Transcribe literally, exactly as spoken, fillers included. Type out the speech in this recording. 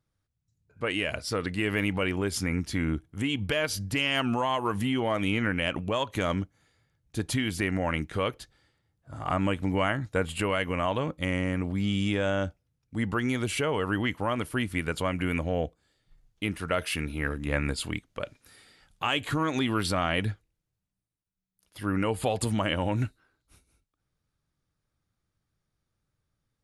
But yeah, so to give anybody listening to the best damn Raw review on the internet, welcome to Tuesday Morning Cooked. Uh, I'm Mike McGuire. That's Joe Aguinaldo. And we uh, we bring you the show every week. We're on the free feed. That's why I'm doing the whole introduction here again this week. But I currently reside, through no fault of my own,